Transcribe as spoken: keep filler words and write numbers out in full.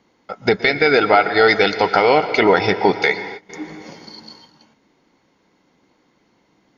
Depende del barrio y del tocador que lo ejecute.